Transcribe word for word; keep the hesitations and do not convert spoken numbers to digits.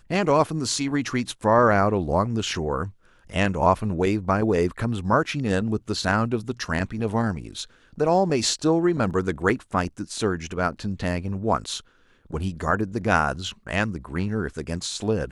and often the sea retreats far out along the shore, and often wave by wave comes marching in with the sound of the tramping of armies, that all may still remember the great fight that surged about Tintaggon once, when he guarded the gods and the green earth against Slid.